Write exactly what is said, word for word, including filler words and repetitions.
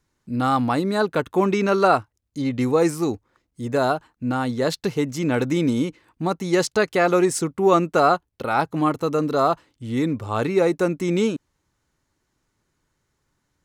ನಾ ಮೈಮ್ಯಾಲ್ ಕಟ್ಕೊಂಡೀನಲಾ ಈ ಡಿವೈಸು ಇದ ನಾ ಯಷ್ಟ್ ಹೆಜ್ಜಿ ನಡದೀನಿ ಮತ್ ಎಷ್ಟ ಕ್ಯಾಲೋರಿ ಸುಟ್ವು ಅಂತ ಟ್ರಾಕ್ ಮಾಡ್ತದಂದ್ರ ಏನ್ ಭಾರೀ ಆಯ್ತಂತೀನಿ.